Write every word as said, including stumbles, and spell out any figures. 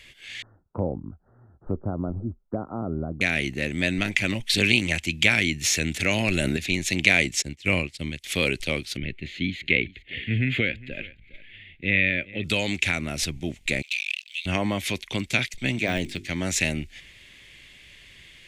kom så kan man hitta alla guider, men man kan också ringa till guidecentralen. Det finns en guidecentral som ett företag som heter Seascape mm-hmm. sköter. Eh, och de kan alltså boka. Har man fått kontakt med en guide så kan man sen